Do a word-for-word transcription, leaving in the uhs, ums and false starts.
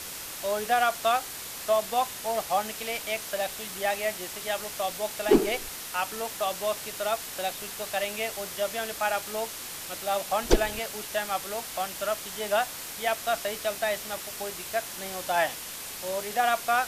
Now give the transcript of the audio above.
और इधर आपका टॉप बॉक्स और हॉर्न के लिए एक सेलेक्ट स्विच दिया गया है। जैसे कि आप लोग टॉप बॉक्स चलाएंगे आप लोग टॉप बॉक्स की तरफ सेलेक्ट स्विच को करेंगे और जब भी एम्पलीफायर आप लोग मतलब हॉर्न चलाएंगे उस टाइम आप लोग हॉर्न तरफ कीजिएगा, ये आपका सही चलता है, इसमें आपको कोई दिक्कत नहीं होता है। और इधर आपका